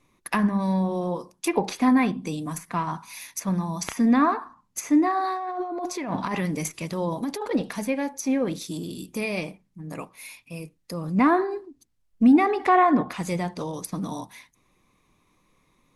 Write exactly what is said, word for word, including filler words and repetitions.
あのー結構汚いって言いますか、その砂砂はもちろんあるんですけど、まあ、特に風が強い日で、なんだろう、えっと、南、南からの風だと、その、